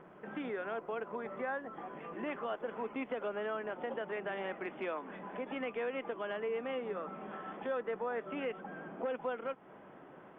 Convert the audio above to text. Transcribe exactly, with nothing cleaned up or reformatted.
¿No? El Poder Judicial, lejos de hacer justicia, condenó a un inocente a treinta años de prisión. ¿Qué tiene que ver esto con la ley de medios? Yo lo que te puedo decir es cuál fue el rol